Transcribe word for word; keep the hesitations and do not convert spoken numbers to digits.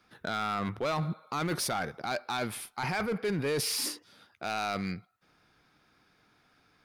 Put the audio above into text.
Um, well, I'm excited. I, I've I haven't been this um,